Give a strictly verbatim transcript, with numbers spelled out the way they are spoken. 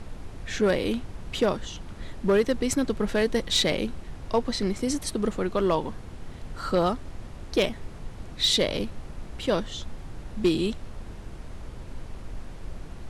Shui, ποιος. Μπορείτε επίσης να το προφέρετε shay, όπως συνηθίζεται στον προφορικό λόγο. Χ και shay, ποιος. B